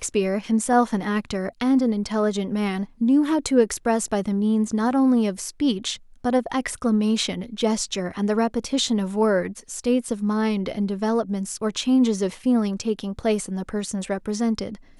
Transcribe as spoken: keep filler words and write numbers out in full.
Shakespeare, himself an actor and an intelligent man, knew how to express by the means not only of speech, but of exclamation, gesture, and the repetition of words, states of mind and developments or changes of feeling taking place in the persons represented.